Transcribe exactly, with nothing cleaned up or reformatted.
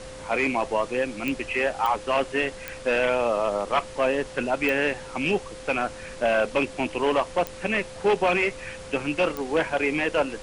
حريم أبوابه من بشي أعزازه رقاية تل أبيه هموك السنة بنك كنترول أخوات هنه كوباني دهندر وحريمه دا